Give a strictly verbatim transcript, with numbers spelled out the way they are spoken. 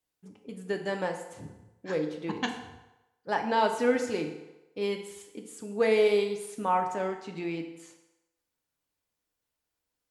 It's the dumbest way to do it. Like, no, seriously, it's it's way smarter to do it